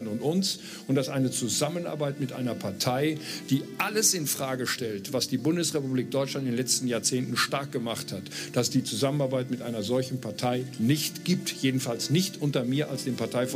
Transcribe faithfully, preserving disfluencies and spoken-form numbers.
und uns und dass eine Zusammenarbeit mit einer Partei, die alles in Frage stellt, was die Bundesrepublik Deutschland in den letzten Jahrzehnten stark gemacht hat, dass die Zusammenarbeit mit einer solchen Partei nicht gibt, jedenfalls nicht unter mir als dem Parteivorsitzenden